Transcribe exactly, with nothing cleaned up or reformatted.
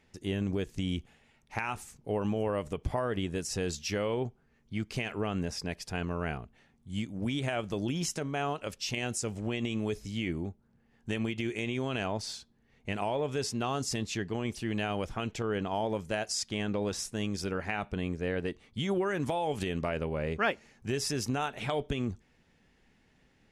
in with the half or more of the party that says, Joe, you can't run this next time around. You, we have the least amount of chance of winning with you than we do anyone else. And all of this nonsense you're going through now with Hunter and all of that scandalous things that are happening there that you were involved in, by the way. Right. This is not helping